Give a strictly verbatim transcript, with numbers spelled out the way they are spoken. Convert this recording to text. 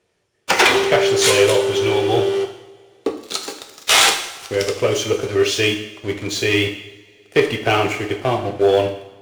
Cash the sale off as normal. If we have a closer look at the receipt, we can see fifty pounds through Department one,